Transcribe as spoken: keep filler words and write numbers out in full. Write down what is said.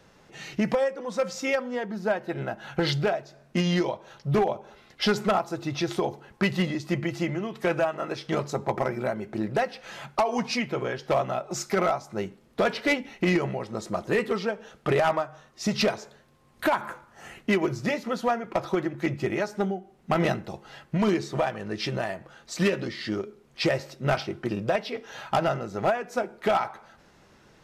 И поэтому совсем не обязательно ждать ее до шестнадцати часов пятидесяти пяти минут, когда она начнется по программе передач, а учитывая, что она с красной точкой, ее можно смотреть уже прямо сейчас. Как? И вот здесь мы с вами подходим к интересному моменту. Мы с вами начинаем следующую часть нашей передачи. Она называется «Как